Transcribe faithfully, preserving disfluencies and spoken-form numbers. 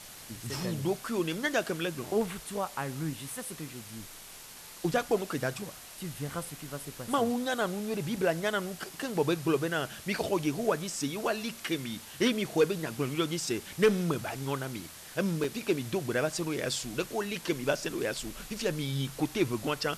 Ouvre-toi à lui, je sais ce que je dis. Tu verras ce qui va se passer.